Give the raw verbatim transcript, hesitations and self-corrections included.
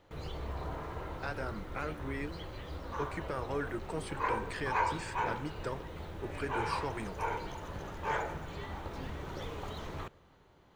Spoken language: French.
Adam Hargreaves occupe un rôle de consultant créatif à mi-temps auprès de Chorion.